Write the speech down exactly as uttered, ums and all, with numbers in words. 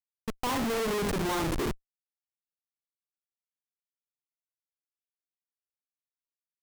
Five millimeter warranty.